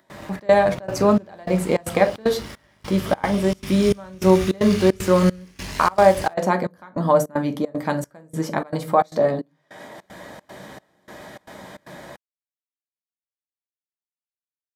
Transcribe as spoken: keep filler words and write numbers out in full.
auf der Station, sind allerdings eher skeptisch. Die fragen sich, wie man so blind durch so einen Arbeitsalltag im Krankenhaus navigieren kann. Das können sie sich einfach nicht vorstellen.